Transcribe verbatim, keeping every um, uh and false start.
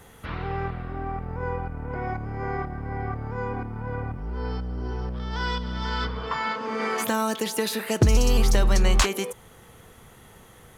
Снова ты ждешь выходные, чтобы начать